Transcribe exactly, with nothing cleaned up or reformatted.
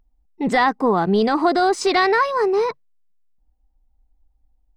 雑魚は身の程を知らないわね。